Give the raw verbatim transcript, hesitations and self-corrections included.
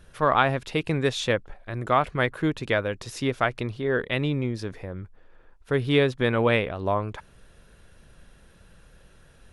For I have taken this ship, and got my crew together to see if I can hear any news of him, for he has been away a long time.